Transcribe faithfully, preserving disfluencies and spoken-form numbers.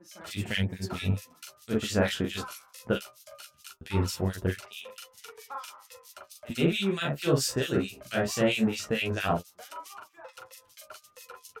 C Franklin's game, which is actually just the P S four thirteen. Maybe you might feel silly by saying these things out.